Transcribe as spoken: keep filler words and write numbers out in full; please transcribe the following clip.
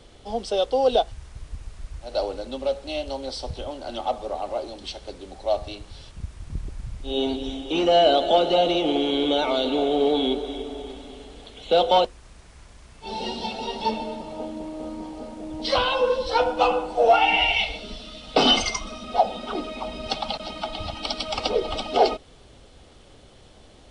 هم سيطول. هذا أولا. نمرة اثنين أنهم يستطيعون أن يعبروا عن رأيهم بشكل ديمقراطي إلى قدر معلوم. فقد